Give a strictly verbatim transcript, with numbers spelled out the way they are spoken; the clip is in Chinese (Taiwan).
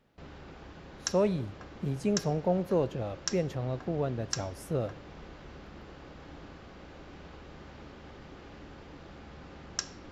所以已经从工作者变成了顾问的角色。